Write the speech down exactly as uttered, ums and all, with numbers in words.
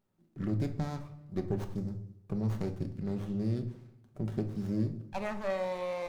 Le départ de Paul Frees, comment ça a été imaginé, concrétisé? Alors, euh,